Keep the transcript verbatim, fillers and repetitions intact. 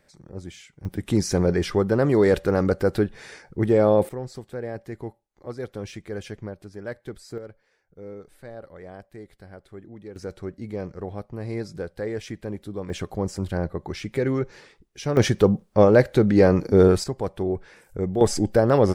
az is kínszenvedés volt, de nem jó értelemben, tehát hogy ugye a From Software játékok azért olyan sikeresek, mert azért legtöbbször fair a játék, tehát hogy úgy érzed, hogy igen, rohadt nehéz, de teljesíteni tudom, és a koncentrálnak, akkor sikerül. Sajnos itt a, a legtöbb ilyen ö, szopató ö, boss után nem az